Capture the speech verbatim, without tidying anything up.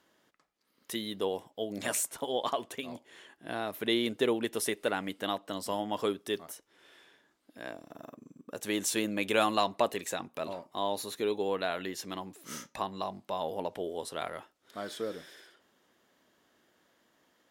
tid och ångest och allting. Ja. Uh, för det är inte roligt att sitta där mitt i natten och så har man skjutit uh, ett vildsvin med grön lampa till exempel. Ja. Ja, och så ska du gå där och lysa med någon pannlampa och hålla på och sådär. Nej, så är det.